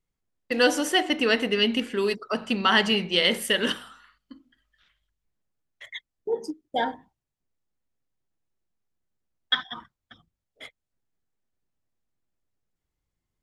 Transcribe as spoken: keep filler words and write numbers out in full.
Non so se effettivamente diventi fluido o ti immagini di esserlo. Ma ci sta.